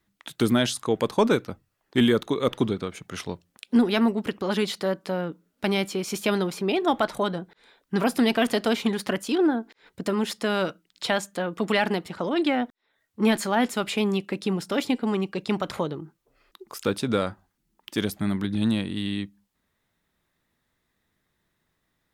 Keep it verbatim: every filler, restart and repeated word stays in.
Ты знаешь, с какого подхода это? Или откуда, откуда это вообще пришло? Ну, я могу предположить, что это понятие системного семейного подхода, но просто, мне кажется, это очень иллюстративно, потому что часто популярная психология не отсылается вообще ни к каким источникам и ни к каким подходам. Кстати, да. Интересное наблюдение. И